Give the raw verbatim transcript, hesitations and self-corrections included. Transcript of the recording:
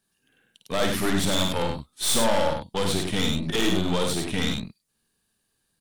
Like, for example, Saul was a king, David was a king.